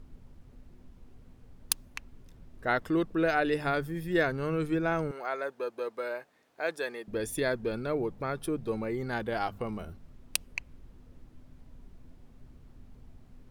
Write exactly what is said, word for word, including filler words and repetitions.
Kaklo kple aliha vivia nyɔnuvi la ŋu ale gbegbe be edze nɛ gbe sia gbe ne wòkpã tso dome yina ɖe aƒeme.